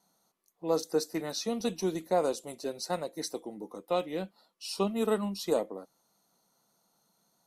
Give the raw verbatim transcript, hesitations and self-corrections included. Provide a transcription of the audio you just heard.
Les destinacions adjudicades mitjançant aquesta convocatòria són irrenunciables.